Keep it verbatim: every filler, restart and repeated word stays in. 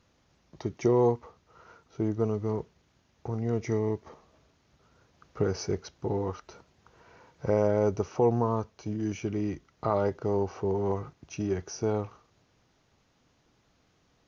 the job. So you're gonna go on your job, press export. Uh, the format, usually I go for G X L.